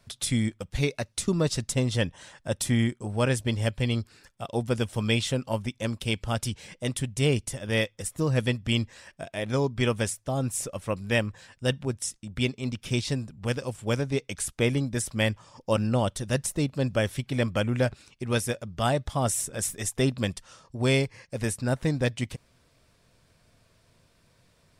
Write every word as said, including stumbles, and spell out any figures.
to pay uh, too much attention uh, to what has been happening uh, over the formation of the M K party. And to date, there still haven't been uh, a little bit of a stance from them that would be an indication whether of whether they're expelling this man or not. That statement by Fikile Mbalula, it was a bypass a, a statement where there's nothing that you can